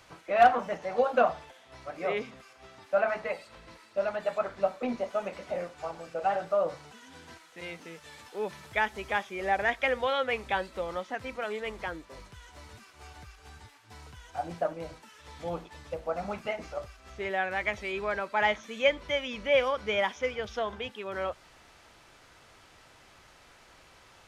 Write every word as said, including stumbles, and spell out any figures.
Quedamos de segundo. Por Dios. Sí. Solamente, solamente por los pinches zombies que se amontonaron todos. Sí, sí. Uf, casi, casi. La verdad es que el modo me encantó. No sé a ti, pero a mí me encantó. A mí también. Muy, se pone muy tenso. Sí, la verdad que sí. Bueno, para el siguiente video del asedio zombie, que bueno...